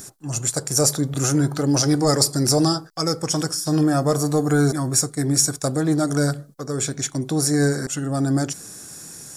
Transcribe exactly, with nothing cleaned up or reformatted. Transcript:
może być taki zastój drużyny, która może nie była rozpędzona, ale początek sezonu miała bardzo dobry, miał wysokie miejsce w tabeli, nagle padały się jakieś kontuzje, przegrywany mecz.